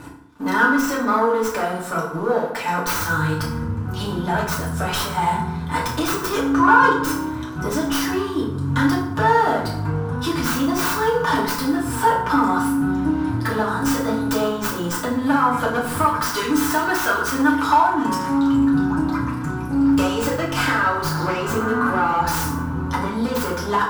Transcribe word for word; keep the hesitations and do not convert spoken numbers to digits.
Now Mister Mole is going for a walk outside. He likes the fresh air, and isn't it bright? There's a tree and a bird. You can see the signpost and the footpath. Glance at the daisies and laugh at the frogs doing somersaults in the pond. Gaze at the cows grazing the grass and the lizard lapping